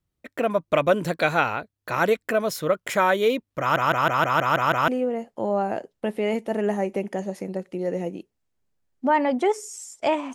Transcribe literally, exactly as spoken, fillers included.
कार्यक्रमप्रबन्धकः कार्यक्रमसुरक्षायै pra libre o a- prefieres estar relajadita en casa haciendo actividades allí? Bueno, yo s- eh,